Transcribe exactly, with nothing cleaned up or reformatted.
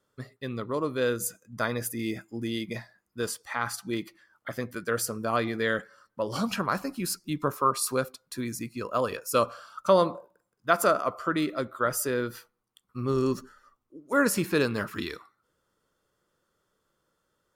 in the RotoViz Dynasty League this past week. I think that there's some value there. But long-term, I think you you prefer Swift to Ezekiel Elliott. So, Colm, that's a, a pretty aggressive move. Where does he fit in there for you?